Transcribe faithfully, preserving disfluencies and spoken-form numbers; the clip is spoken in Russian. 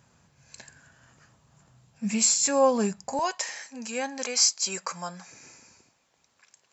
веселый кот генри стикман